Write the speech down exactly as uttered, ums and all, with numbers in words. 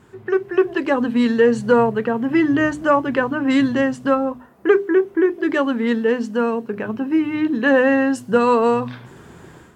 Plup, plup de Gardeville, laisse d'or, de Gardeville, laisse d'or, de Gardeville, laisse d'or. Plup, plup, plup de Gardeville, laisse d'or, de Gardeville, laisse d'or.